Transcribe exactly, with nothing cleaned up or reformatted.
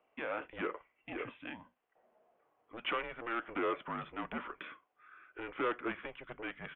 Yeah, yeah, interesting. The Chinese American diaspora is no different. And in fact, I think you could make a